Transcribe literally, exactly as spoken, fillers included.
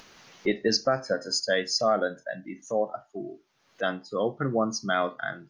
It is better to stay silent and be thought a fool, than to open one's mouth and